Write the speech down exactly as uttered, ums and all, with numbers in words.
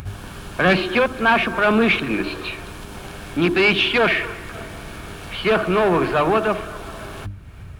Растет наша промышленность. Не перечтешь всех новых заводов,